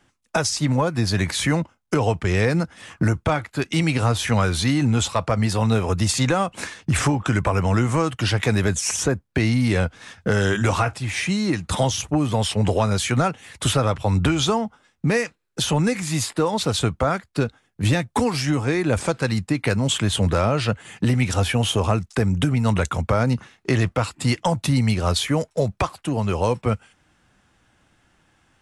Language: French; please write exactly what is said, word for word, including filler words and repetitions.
À six mois des élections européenne. Le pacte immigration-asile ne sera pas mis en œuvre d'ici là. Il faut que le Parlement le vote, que chacun des vingt-sept pays euh, le ratifie et le transpose dans son droit national. Tout ça va prendre deux ans, mais son existence à ce pacte vient conjurer la fatalité qu'annoncent les sondages. L'immigration sera le thème dominant de la campagne et les partis anti-immigration ont partout en Europe